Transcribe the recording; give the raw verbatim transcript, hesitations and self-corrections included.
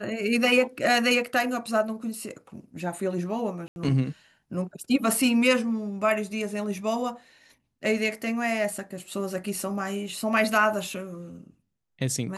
A ideia, a ideia que tenho, apesar de não conhecer, já fui a Lisboa, mas não, Uhum. nunca estive assim mesmo vários dias em Lisboa. A ideia que tenho é essa, que as pessoas aqui são mais, são mais dadas. eh, É assim,